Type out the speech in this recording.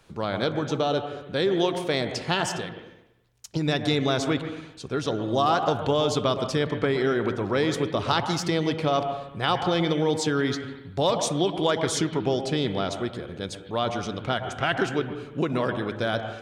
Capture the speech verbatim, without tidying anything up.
Brian Edwards about it. They looked fantastic in that game last week. So there's a lot of buzz about the Tampa Bay area with the Rays, with the Hockey Stanley Cup, now playing in the World Series. Bucks looked like a Super Bowl team last weekend against Rodgers and the Packers. Packers would, wouldn't argue with that.